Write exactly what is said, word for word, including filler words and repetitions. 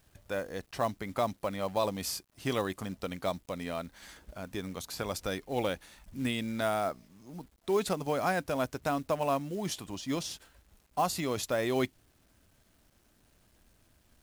että, että Trumpin kampanja on valmis Hillary Clintonin kampanjaan, ää, tietenkin koska sellaista ei ole, niin ää, toisaalta voi ajatella, että tämä on tavallaan muistutus, jos asioista ei oikein